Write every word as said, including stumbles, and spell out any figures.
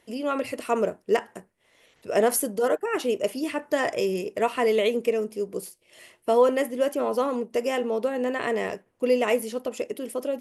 ليه واعمل حيطه حمراء؟ لا، تبقى نفس الدرجه عشان يبقى فيه حتى إيه، راحه للعين كده وانتي بتبصي. فهو الناس دلوقتي معظمها متجهه للموضوع ان انا انا كل اللي عايز يشطب شقته الفتره